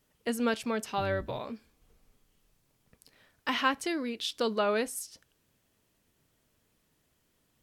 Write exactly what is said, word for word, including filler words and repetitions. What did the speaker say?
is much more tolerable. I had to reach the lowest